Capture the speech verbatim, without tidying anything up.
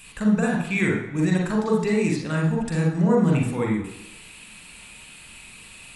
Come back here within a couple of days and I hope to have more money for you.